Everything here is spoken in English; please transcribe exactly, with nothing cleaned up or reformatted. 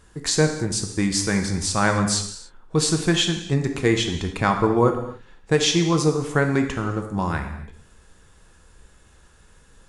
Acceptance of these things in silence was sufficient indication to Cowperwood that she was of a friendly turn of mind.